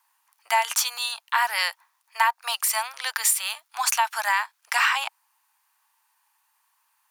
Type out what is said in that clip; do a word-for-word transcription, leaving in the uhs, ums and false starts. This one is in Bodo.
दालचिनी आरो नाटमेगजों लोगोसे मस्लाफोरा गाहाय